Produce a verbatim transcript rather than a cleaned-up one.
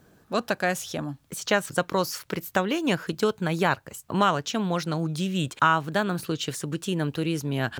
Вот такая схема. Сейчас запрос в представлениях идет на яркость. Мало чем можно удивить. А в данном случае в событийном туризме